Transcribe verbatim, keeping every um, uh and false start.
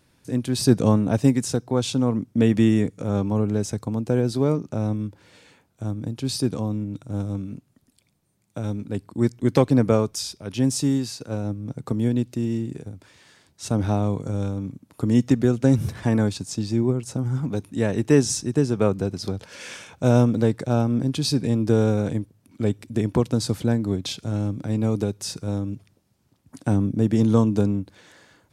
Interested on, I think it's a question or maybe uh, more or less a commentary as well. Um, I'm interested on, um, um, like we're, we're talking about agencies, um, a community, uh, somehow um, community building. I know I should say the word somehow, but yeah, it is it is about that as well. Um, like I'm interested in the in, like the importance of language. Um, I know that um, um, maybe in London,